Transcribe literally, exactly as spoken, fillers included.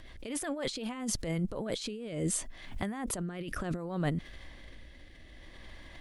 It isn't what she has been, but what she is, and that's a mighty clever woman.